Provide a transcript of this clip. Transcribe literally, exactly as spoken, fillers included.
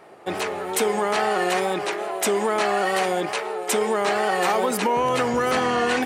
To run, to run, to run. I was born to run.